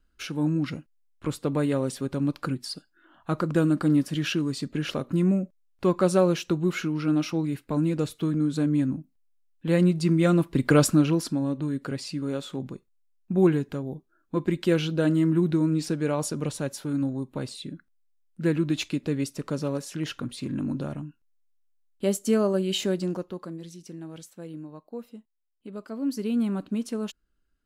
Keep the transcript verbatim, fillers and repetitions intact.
бывшего мужа, просто боялась в этом открыться. А когда наконец решилась и пришла к нему, то оказалось, что бывший уже нашел ей вполне достойную замену. Леонид Демьянов прекрасно жил с молодой и красивой особой. Более того, вопреки ожиданиям Люды, он не собирался бросать свою новую пассию. Для Людочки эта весть оказалась слишком сильным ударом. Я сделала еще один глоток омерзительного растворимого кофе и боковым зрением отметила,